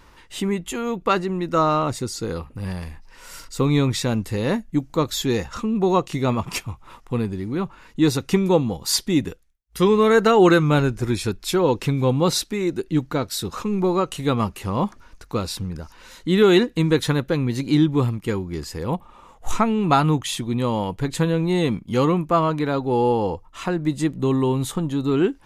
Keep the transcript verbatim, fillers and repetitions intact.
힘이 쭉 빠집니다 하셨어요. 네, 성희영 씨한테 육각수의 흥보가 기가 막혀 보내드리고요. 이어서 김건모 스피드. 두 노래 다 오랜만에 들으셨죠. 김건모 스피드, 육각수 흥보가 기가 막혀 듣고 왔습니다. 일요일 임백천의 백뮤직 일부 함께하고 계세요. 황만욱 씨군요. 백천영님, 여름방학이라고 할비집 놀러온 손주들